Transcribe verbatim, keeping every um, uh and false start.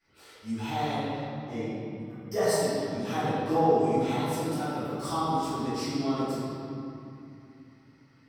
You had a destiny, or you had a goal, or you had some type of accomplishment that you wanted to